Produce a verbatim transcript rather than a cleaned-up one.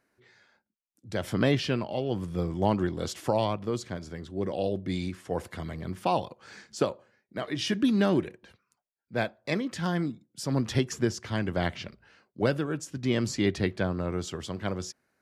defamation, all of the laundry list, fraud, those kinds of things would all be forthcoming and follow. So now it should be noted that anytime someone takes this kind of action, whether it's the D M C A takedown notice or some kind of a